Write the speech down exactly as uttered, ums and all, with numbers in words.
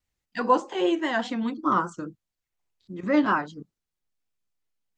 Eu gostei, velho. Achei muito massa. De verdade.